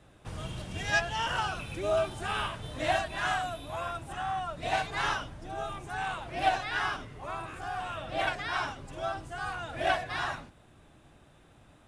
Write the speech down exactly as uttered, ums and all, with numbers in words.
Việt Nam Trường Sa, Việt Nam Hoàng Sa, Việt Nam Trường Sa, Việt Nam Hoàng Sa, Việt Nam Trường Sa, Việt Nam.